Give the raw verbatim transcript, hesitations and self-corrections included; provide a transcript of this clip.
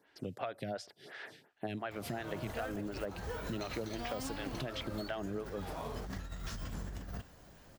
to a podcast. Um, I have a friend, like, he told me, was like, you know, if you're interested in potentially going down the route of